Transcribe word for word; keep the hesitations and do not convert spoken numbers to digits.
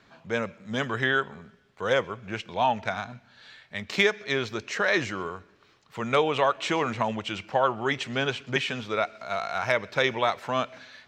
been a member here forever, just a long time. And Kip is the treasurer for Noah's Ark Children's Home, which is part of Reach Missions that I, I have a table out front.